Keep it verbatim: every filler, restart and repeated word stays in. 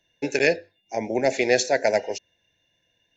Entre amb una finestra a cada costat.